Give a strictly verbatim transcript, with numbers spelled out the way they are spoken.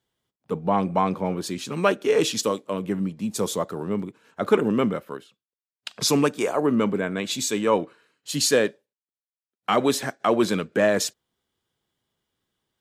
the bong bong conversation. I'm like, yeah. She started uh, giving me details so I could remember. I couldn't remember at first. So I'm like, yeah, I remember that night. She said, yo, she said, I was, I was in a bad